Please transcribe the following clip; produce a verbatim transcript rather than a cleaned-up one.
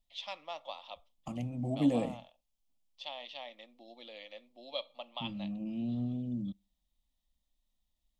ชั่นมากกว่าครับเอาเน้นบู๊ไปเลยใช่ใช่เน้นบู๊ไปเลยเน้นบู๊แบบมันๆน่ะ